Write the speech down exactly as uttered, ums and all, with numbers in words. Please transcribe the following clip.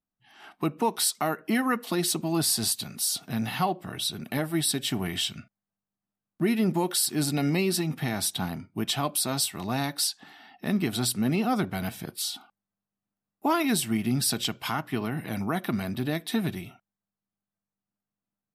But books are irreplaceable assistants and helpers in every situation. Reading books is an amazing pastime which helps us relax and gives us many other benefits. Why is reading such a popular and recommended activity?